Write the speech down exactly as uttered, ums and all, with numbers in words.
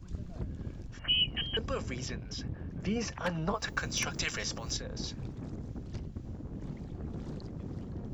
For simple reasons, these are not constructive responses.